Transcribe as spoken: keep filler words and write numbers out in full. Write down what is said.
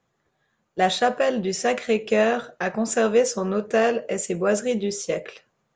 La chapelle du Sacré-Cœur a conservé son autel et ses boiseries du siècle.